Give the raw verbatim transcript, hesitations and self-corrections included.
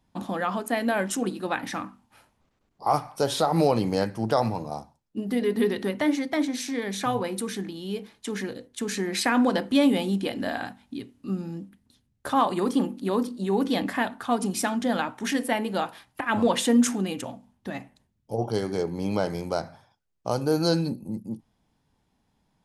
然后然后在那儿住了一个晚上。啊，在沙漠里面住帐篷啊？嗯，对对对对对，但是但是是稍微就是离就是就是沙漠的边缘一点的，也嗯靠有挺有有点看靠近乡镇了，不是在那个大漠嗯深处那种。对，，OK OK，明白明白。啊，那那你